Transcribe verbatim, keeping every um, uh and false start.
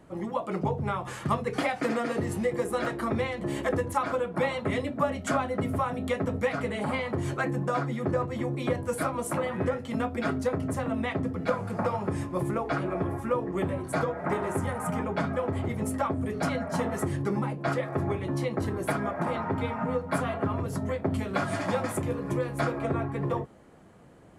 You up in the boat now. I'm the captain, none of these niggas under command. At the top of the band, anybody try to defy me, get the back of their hand. Like the W W E at the SummerSlam, dunking up in the junkie, tell them act up a donka-dong. My flow killer, my flow relates, dope dealers, young skiller, we don't even stop for the chinchillas. The mic jack with the chinchillas, in my pen game real tight, I'm a script killer. Young skiller dreads looking like a dope.